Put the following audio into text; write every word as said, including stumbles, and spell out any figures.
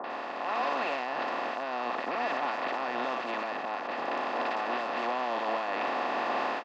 Oh yeah, uh, Red Hat, I love you, Red Hat. I love you all the way.